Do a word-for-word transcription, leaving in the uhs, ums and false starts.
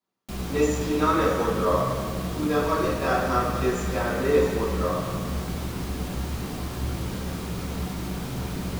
مسکینان خود را، گونه‌های در هم خز کرده خود را.